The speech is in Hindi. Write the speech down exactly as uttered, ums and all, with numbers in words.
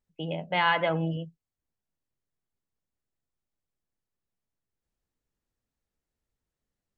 ठीक है, मैं आ जाऊंगी।